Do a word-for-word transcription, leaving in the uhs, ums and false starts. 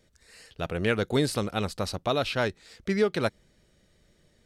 La premier de Queensland, Anastasia Palaszczuk, pidió que la